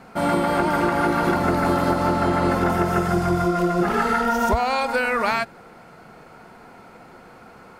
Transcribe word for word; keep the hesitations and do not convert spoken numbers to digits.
Father, I